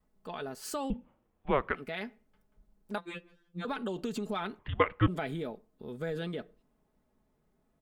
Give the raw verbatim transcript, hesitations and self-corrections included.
gọi là sâu và cặn kẽ. Đặc biệt nếu bạn đầu tư chứng khoán thì bạn cần phải hiểu về doanh nghiệp.